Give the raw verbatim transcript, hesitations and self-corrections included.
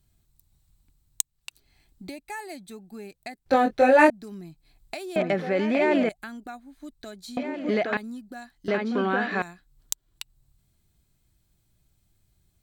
Ɖeka le dzogoe etɔ̃ tɔ la dome eye evelia le aŋgbaƒuƒu tɔ dzi le anyigba le kplɔa xa.